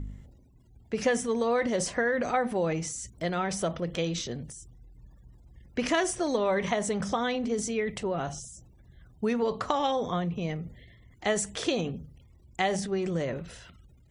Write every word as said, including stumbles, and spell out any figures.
because the Lord has heard our voice and our supplications. Because the Lord has inclined his ear to us, we will call on him as King as we live.